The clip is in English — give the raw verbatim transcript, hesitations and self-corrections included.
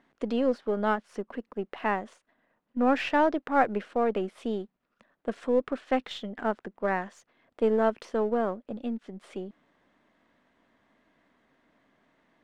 The dews will not so quickly pass, Nor shall depart before they see The full perfection of the grass They loved so well in infancy.